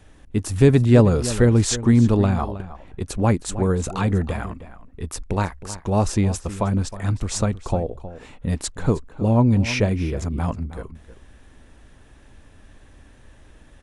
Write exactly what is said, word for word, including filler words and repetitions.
Its vivid yellows fairly screamed aloud. Its whites were as eider down, its blacks glossy as the finest anthracite coal, and its coat long and shaggy as a mountain goat.